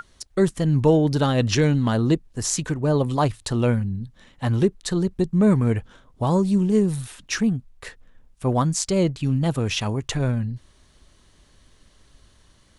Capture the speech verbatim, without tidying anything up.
Earth and bold did I adjourn my lip the secret well of life to learn, and lip to lip it murmured, while you live, drink, for once dead you never shall return.